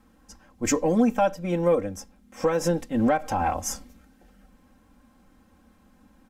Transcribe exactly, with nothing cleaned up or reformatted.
which were only thought to be in rodents, present in reptiles.